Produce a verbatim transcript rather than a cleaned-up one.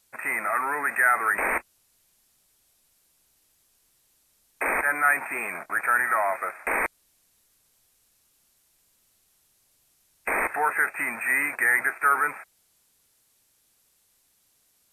Unruly gathering. ten nineteen, returning to office. four fifteen G, gang disturbance.